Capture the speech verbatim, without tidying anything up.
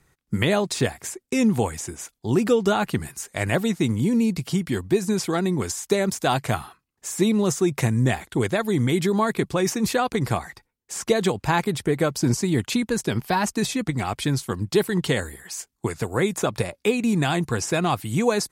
Mail checks, invoices, legal documents, and everything you need to keep your business running with Stamps dot com. Seamlessly connect with every major marketplace and shopping cart. Schedule package pickups and see your cheapest and fastest shipping options from different carriers. With rates up to eighty-nine percent off U S